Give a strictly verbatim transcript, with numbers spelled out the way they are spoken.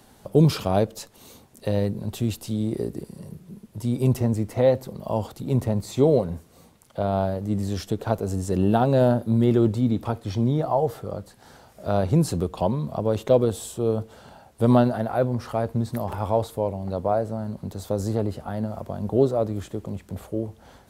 umschreibt, äh, natürlich die, die Intensität und auch die Intention, äh, die dieses Stück hat, also diese lange Melodie, die praktisch nie aufhört, äh, hinzubekommen. Aber ich glaube, es, äh, wenn man ein Album schreibt, müssen auch Herausforderungen dabei sein. Und das war sicherlich eine, aber ein großartiges Stück. Und ich bin froh,